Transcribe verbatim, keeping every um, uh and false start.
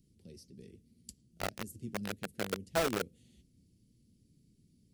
place to be, uh, as the people in the Oak Cliff Career would tell you.